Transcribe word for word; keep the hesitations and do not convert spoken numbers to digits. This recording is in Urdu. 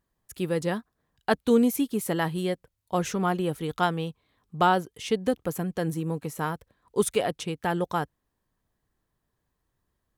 اس کی وجہ التونسی کی صلاحیت اور شمالی افریقہ میں بعض شدت پسند تنظیموں کے ساتھ اس کے اچھے تعلقات